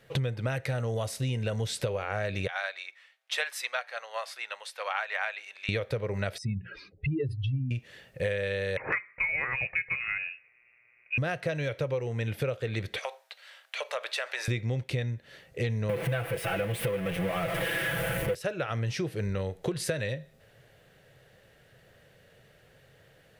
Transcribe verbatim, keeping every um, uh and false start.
دورتموند ما كانوا واصلين لمستوى عالي عالي، تشيلسي ما كانوا واصلين لمستوى عالي عالي اللي يعتبروا منافسين، بي اس جي آه ما كانوا يعتبروا من الفرق اللي بتحط تحطها بالتشامبيونز ليج ممكن انه تنافس على مستوى المجموعات. بس هلا عم نشوف انه كل سنه